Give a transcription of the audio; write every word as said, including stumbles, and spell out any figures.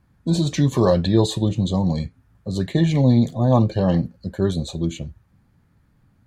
This is true for ideal solutions only, as occasionally ion pairing occurs in solution.